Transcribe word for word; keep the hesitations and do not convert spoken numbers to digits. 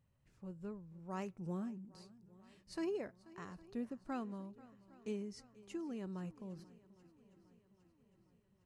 for the right ones. So here, after the promo, is Julia Michaels.